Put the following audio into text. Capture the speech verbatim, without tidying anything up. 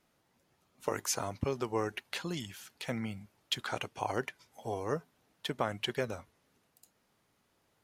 For example, the word "cleave" can mean "to cut apart" or "to bind together".